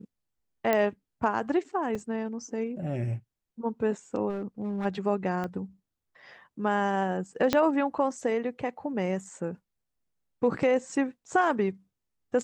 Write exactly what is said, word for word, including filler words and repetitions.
É, padre faz, né? Eu não sei É, uma pessoa, um advogado. Mas eu já ouvi um conselho que é começa. Porque se, sabe, se as